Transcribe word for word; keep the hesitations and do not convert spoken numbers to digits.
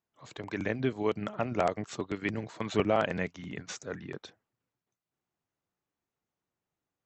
Auf dem Gelände wurden Anlagen zur Gewinnung von Solarenergie installiert.